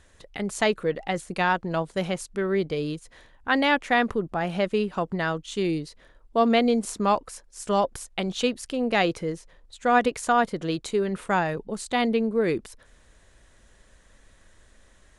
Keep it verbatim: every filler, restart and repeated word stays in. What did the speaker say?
and sacred as the garden of the Hesperides, are now trampled by heavy hobnailed shoes, while men in smocks, slops, and sheepskin gaiters stride excitedly to and fro or stand in groups,